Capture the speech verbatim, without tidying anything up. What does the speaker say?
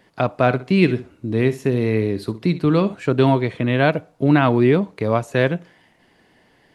A partir de ese subtítulo, yo tengo que generar un audio que va a ser